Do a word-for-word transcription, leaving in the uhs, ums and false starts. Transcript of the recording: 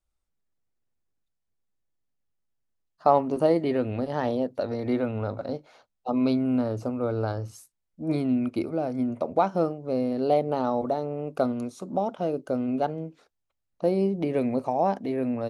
Không, tôi thấy đi rừng mới hay á, tại vì đi rừng là phải tâm minh này, xong rồi là s- nhìn kiểu là nhìn tổng quát hơn về lem nào đang cần support hay cần ganh. Thấy đi rừng mới khó á, đi rừng là